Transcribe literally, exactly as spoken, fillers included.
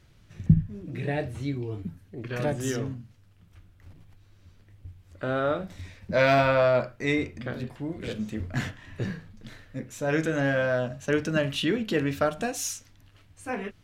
Grazion. Grazion. Uh, uh, e di cu gentiu. Saluton uh, saluton al ĉiuj, kiel vi fartas? Salut.